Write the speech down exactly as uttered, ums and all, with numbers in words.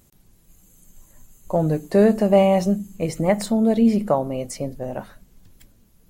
Kondukteur te wêzen is net sûnder risiko mear tsjintwurdich.